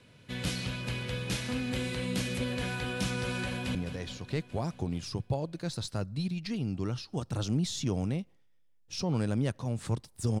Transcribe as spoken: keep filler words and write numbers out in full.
Adesso che è qua con il suo podcast sta dirigendo la sua trasmissione, sono nella mia comfort zone